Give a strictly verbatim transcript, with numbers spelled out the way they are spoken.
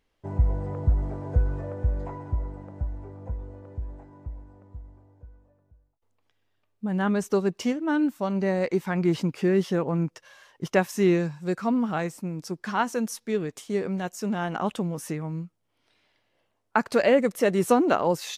Mein Name ist Dorit Thielmann von der Evangelischen Kirche und ich darf Sie willkommen heißen zu Cars and Spirit hier im Nationalen Automuseum. Aktuell gibt es ja die Sonderausstellung